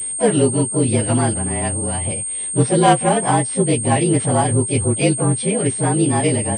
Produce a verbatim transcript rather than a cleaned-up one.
पर लोगों को यरगमाल बनाया हुआ है। मुसल्लह अफराद आज सुबह गाड़ी में सवार होकर होटल पहुंचे और इस्लामी नारे लगाते